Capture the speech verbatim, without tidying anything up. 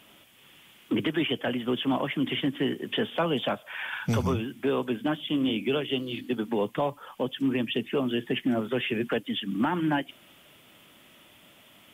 Gdyby się ta liczba utrzymała osiem tysięcy przez cały czas, to mhm. by, byłoby znacznie mniej groźeń, niż gdyby było to, o czym mówiłem przed chwilą, że jesteśmy na wzroście wykładniczym. Mam nadzieję,